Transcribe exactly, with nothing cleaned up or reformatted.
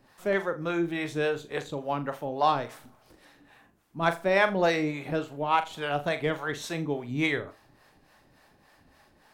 favorite movies is It's a Wonderful Life. My family has watched it, I think, every single year.